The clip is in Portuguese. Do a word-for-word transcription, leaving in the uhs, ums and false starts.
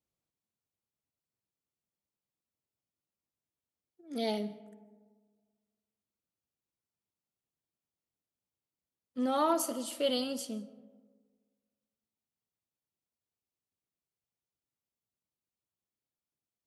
É. Nossa, que diferente.